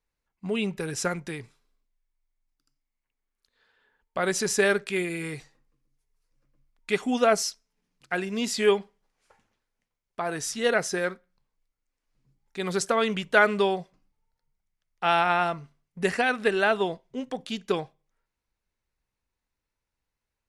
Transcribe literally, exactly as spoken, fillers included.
muy interesante. Parece ser que, que Judas al inicio pareciera ser que nos estaba invitando a dejar de lado un poquito